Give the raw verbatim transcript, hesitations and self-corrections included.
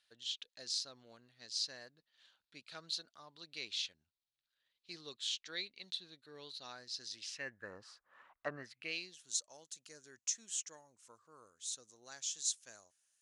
Judged, as someone has said, becomes an obligation. He looked straight into the girl's eyes as he said this, and his gaze was altogether too strong for her, so the lashes fell.